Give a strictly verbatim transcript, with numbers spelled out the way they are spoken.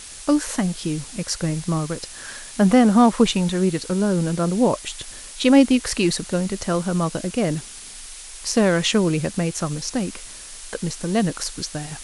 "Oh, thank you," exclaimed Margaret, and then, half wishing to read it alone and unwatched, she made the excuse of going to tell her mother again. Sarah surely had made some mistake, but Mister Lennox was there.